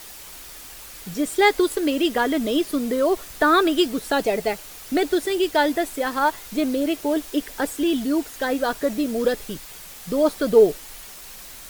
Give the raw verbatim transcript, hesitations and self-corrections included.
जिसलै तुस मेरी गल्ल नेईं सुनदे ओ तां मिगी गुस्सा चढ़दा ऐ। में तुसें गी कल्ल दस्सेआ हा जे मेरे कोल इक असली ल्यूक स्काईवॉकर दी मूरत ही। दोस्त दो